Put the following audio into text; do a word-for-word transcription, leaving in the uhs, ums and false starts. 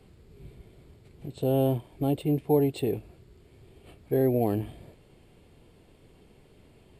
It's uh, nineteen forty-two. Very worn.